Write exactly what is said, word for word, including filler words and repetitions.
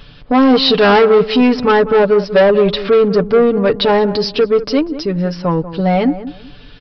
Why should I refuse my brother's valued friend a boon which I am distributing to his whole clan?